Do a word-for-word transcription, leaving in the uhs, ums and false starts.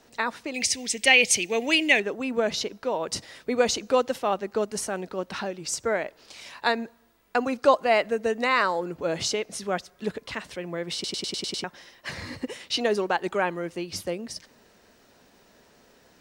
our feelings towards a deity? Well, we know that we worship God. We worship God the Father, God the Son, and God the Holy Spirit. Um, and we've got there the, the noun worship. This is where I look at Catherine, wherever she she, she, she, she knows all about the grammar of these things.